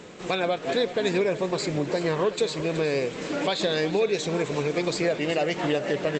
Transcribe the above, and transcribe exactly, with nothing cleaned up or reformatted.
Van a haber tres planes de obra de forma simultánea en Rocha, si no me falla la memoria, según la información que tengo, si es la primera vez que hubiera tres planes